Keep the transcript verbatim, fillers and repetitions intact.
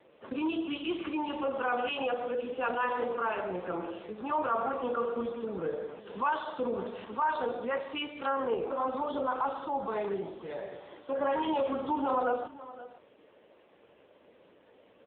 Примите искренние поздравления с профессиональным праздником, с Днем работников культуры. Ваш труд важен для всей страны. Возложена особая миссия – сохранение культурного наследия.